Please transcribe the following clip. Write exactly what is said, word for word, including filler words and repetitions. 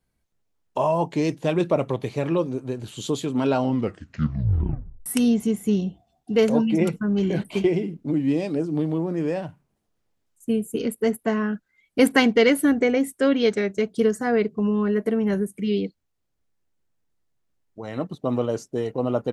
Oh, ok, tal vez para protegerlo de, de- de sus socios mala onda. que- que- Sí, sí, sí, de su Ok, misma familia, sí. ok, muy bien, es muy, muy buena idea. Sí, sí, está, está, está interesante la historia, ya, ya quiero saber cómo la terminas de escribir. Bueno, pues cuando la, este, cuando la